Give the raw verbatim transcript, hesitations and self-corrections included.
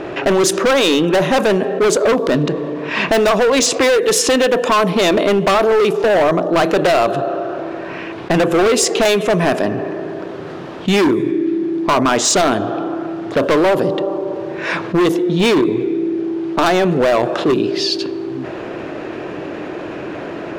and was praying, the heaven was opened, and the Holy Spirit descended upon him in bodily form like a dove. And a voice came from heaven, "You are my Son, the Beloved. With you I am well pleased."